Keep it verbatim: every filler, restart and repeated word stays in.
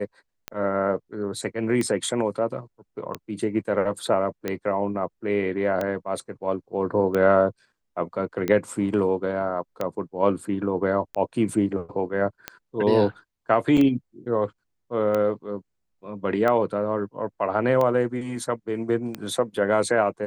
Secondary section होता था, और पीछे की तरफ सारा प्ले ग्राउंड, आप प्ले एरिया है, बास्केटबॉल कोर्ट हो गया, आपका क्रिकेट फील्ड हो गया, आपका फुटबॉल फील्ड हो गया, हॉकी फील्ड हो गया। तो बढ़िया। काफ़ी बढ़िया होता था, और, और पढ़ाने वाले भी सब भिन्न भिन्न सब जगह से आते